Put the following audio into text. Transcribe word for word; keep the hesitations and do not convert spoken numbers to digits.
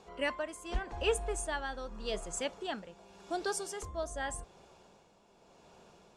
reaparecieron este sábado diez de septiembre junto a sus esposas